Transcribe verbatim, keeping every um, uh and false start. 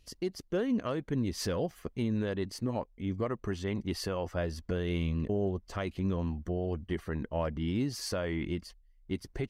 it's being open yourself in that it's not, you've got to present yourself as being or taking on board different ideas. So it's, it's pitching